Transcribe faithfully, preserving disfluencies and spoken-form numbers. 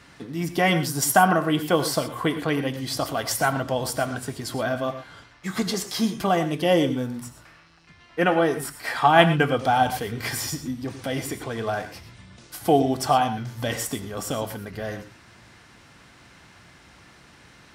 these games, the stamina refills so quickly. They do stuff like stamina bottles, stamina tickets, whatever. You can just keep playing the game, and in a way it's kind of a bad thing because you're basically like full-time investing yourself in the game.